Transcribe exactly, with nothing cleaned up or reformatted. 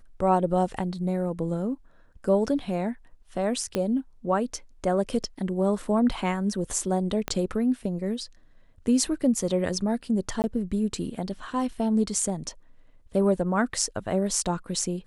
broad above and narrow below, golden hair, fair skin, white, delicate, and well-formed hands with slender, tapering fingers. These were considered as marking the type of beauty and of high family descent. They were the marks of aristocracy.